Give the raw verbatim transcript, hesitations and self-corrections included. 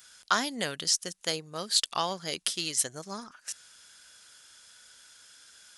I noticed that they most all had keys in the locks.